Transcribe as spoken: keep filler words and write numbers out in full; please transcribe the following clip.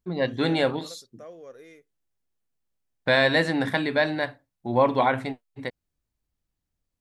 من الدنيا الدنيا عمالة بص. تتطور ايه. فلازم نخلي بالنا، وبرضه عارف انت